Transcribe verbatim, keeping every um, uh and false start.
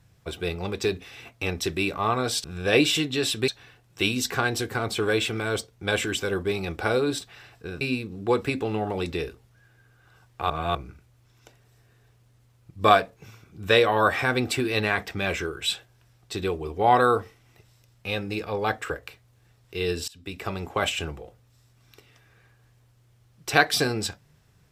was being limited. And to be honest, they should just be these kinds of conservation me- measures that are being imposed, the, what people normally do. Um, but they are having to enact measures to deal with water, and the electric is becoming questionable. Texans